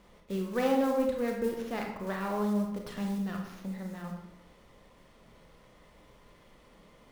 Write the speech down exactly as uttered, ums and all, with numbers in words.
They ran over to where Boots sat growling with the tiny mouse in her mouth.